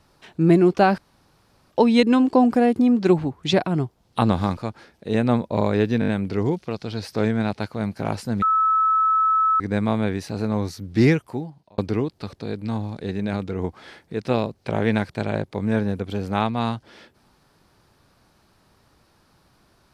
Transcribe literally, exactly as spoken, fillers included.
minutách o jednom konkrétním druhu, že ano? Ano, Hanko, jenom o jediném druhu, protože stojíme na takovém krásném kde máme vysazenou sbírku odrůd tohto jednoho jediného druhu. Je to travina, která je poměrně dobře známá.